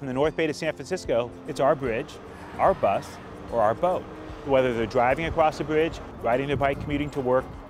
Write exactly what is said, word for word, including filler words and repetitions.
From the North Bay to San Francisco, it's our bridge, our bus, or our boat. Whether they're driving across the bridge, riding their bike, commuting to work,